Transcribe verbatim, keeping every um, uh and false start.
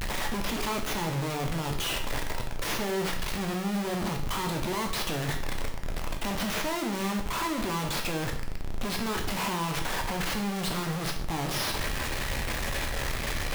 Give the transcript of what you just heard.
with the outside world much, save through the medium of potted lobster. And to say now potted lobster is not to have our fingers on his pulse.